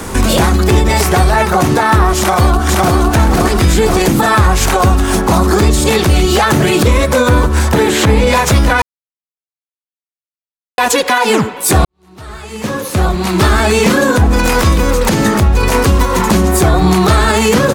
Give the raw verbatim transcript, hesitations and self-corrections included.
Jak gdybyś daleko пташко, мені жити важко, поклич тільки я приїду, пиши, я чекаю, я чекаю. Цьомаю, цьомаю.